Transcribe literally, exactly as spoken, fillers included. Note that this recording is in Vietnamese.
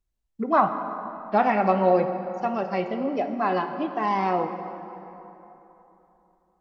đúng không? Rõ ràng là bà ngồi, xong rồi thầy sẽ hướng dẫn bà là hít vào,